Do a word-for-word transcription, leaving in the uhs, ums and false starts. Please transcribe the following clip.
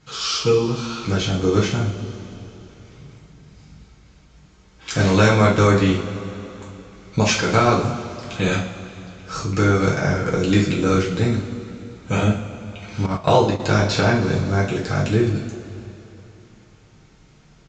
schuldig naar zijn bewustzijn. En alleen maar door die maskerade ja. gebeuren er liefdeloze dingen. Ja. Maar al die tijd zijn we in werkelijkheid liefde.